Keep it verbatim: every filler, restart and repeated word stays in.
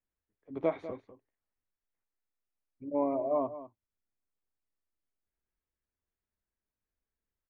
بتحصل. إن هو اه